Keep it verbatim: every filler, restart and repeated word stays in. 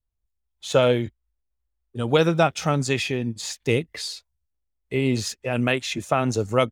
So, you know, whether that transition sticks is and makes you fans of rugby